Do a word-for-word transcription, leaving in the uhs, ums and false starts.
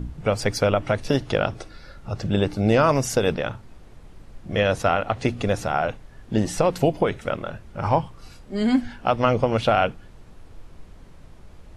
bra sexuella praktiker, att, att det blir lite nyanser i det. Med så här, artikeln är så här, Lisa har två pojkvänner. Jaha. Mm. Att man kommer så här,